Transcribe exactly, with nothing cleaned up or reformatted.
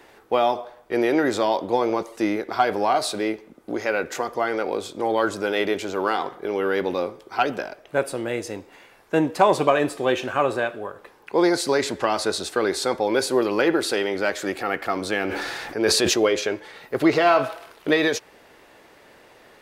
Well, in the end result, going with the high velocity, we had a trunk line that was no larger than eight inches around, and we were able to hide that. That's amazing. Then tell us about installation. How does that work? Well, the installation process is fairly simple, and this is where the labor savings actually kind of comes in in this situation. If we have an eight inch